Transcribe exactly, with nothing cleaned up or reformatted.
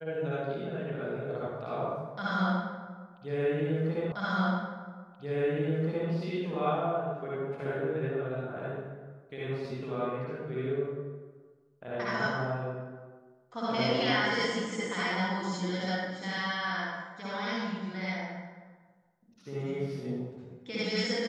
perto daqui, né, de Belém, da capital. E aí eu fiquei, e aí eu fiquei num sítio lá, foi com chá de bebê, na verdade. Fiquei num sítio lá bem tranquilo. É, na, Qualquer é, viagem assim que você sai da rotina já, já, já é um alívio, né? sim, sim. Que às vezes